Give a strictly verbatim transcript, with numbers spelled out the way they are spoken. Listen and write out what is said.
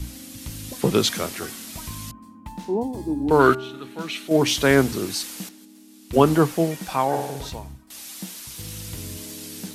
for this country. Below are the words to the first four stanzas. Wonderful, powerful song.